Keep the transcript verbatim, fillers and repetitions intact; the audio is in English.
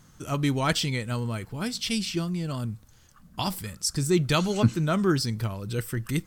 I'll be watching it and I'm like, why is Chase Young in on offense? Because they double up the numbers in college. I forget